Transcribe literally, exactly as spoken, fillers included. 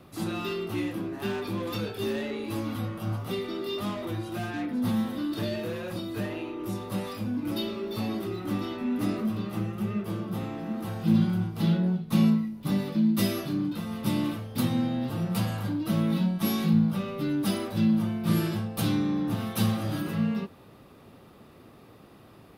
Sun getting hot for the day. Always liked better things.